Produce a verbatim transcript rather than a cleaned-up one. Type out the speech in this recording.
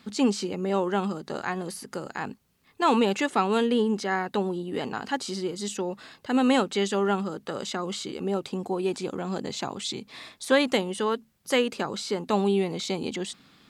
近期也没有任何的安乐死个案。那我们也去访问另一家动物医院啊，他其实也是说他们没有接收任何的消息，也没有听过业绩有任何的消息，所以等于说这一条线动物医院的线也就是